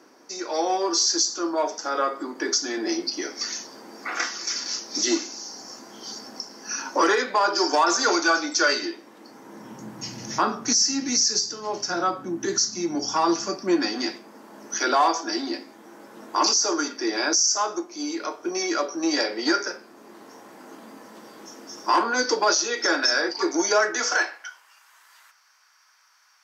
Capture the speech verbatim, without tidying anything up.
किसी और system of therapeutics ने नहीं किया जी। और एक बात जो वाज़ेह हो जानी चाहिए, हम किसी भी सिस्टम ऑफ थेराप्यूटिक्स की मुखालफत में नहीं है, खिलाफ नहीं है। हम समझते हैं सब की अपनी अपनी अहमियत है। हमने तो बस ये कहना है कि वी आर डिफरेंट।